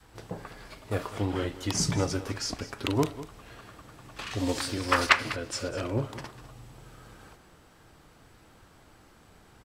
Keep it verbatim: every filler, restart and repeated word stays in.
Jak funguje tisk na Z X Spectru pomocí ovladače T C L.